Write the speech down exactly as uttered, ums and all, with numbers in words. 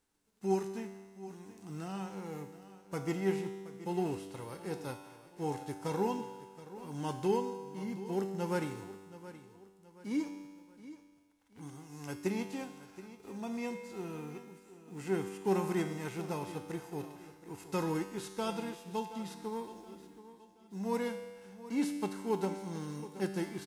порты на побережье полуострова. Это порты Корон, Мадон и порт Наварин. И третий момент, уже в скором времени ожидался приход второй эскадры с Балтийского моря, и с подходом этой